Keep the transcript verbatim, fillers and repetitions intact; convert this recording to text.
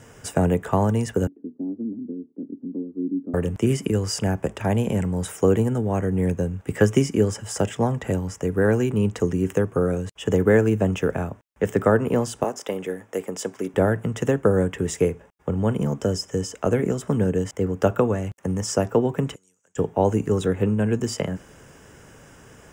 founded colonies with a garden. These eels snap at tiny animals floating in the water near them. Because these eels have such long tails, they rarely need to leave their burrows, so they rarely venture out. If the garden eel spots danger, they can simply dart into their burrow to escape. When one eel does this, other eels will notice, they will duck away, and this cycle will continue until all the eels are hidden under the sand.